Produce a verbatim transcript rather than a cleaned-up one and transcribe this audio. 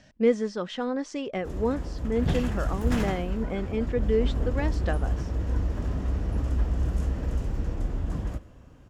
Missus O'Shaughnessy at once mentioned her own name and introduced the rest of us.